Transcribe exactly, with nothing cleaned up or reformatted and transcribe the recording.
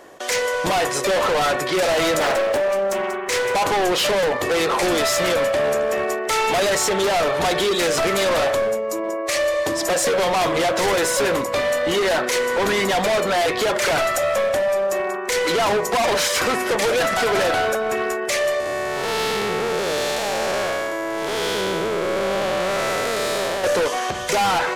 Мать сдохла от героина, папа ушел, да и хуй с ним. Моя семья в могиле сгнила. Спасибо, мам, я твой сын. Е, у меня модная кепка. Я упал с табуретки, блядь. Да.